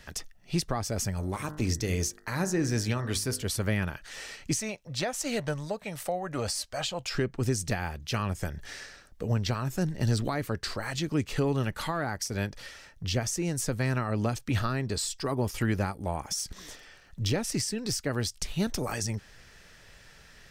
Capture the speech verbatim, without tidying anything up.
He's processing a lot these days, as is his younger sister, Savannah. You see, Jesse had been looking forward to a special trip with his dad, Jonathan. But when Jonathan and his wife are tragically killed in a car accident, Jesse and Savannah are left behind to struggle through that loss. Jesse soon discovers tantalizing